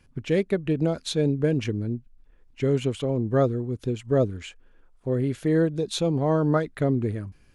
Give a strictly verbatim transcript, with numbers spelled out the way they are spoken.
But Jacob did not send Benjamin, Joseph's own brother, with his brothers, for he feared that some harm might come to him.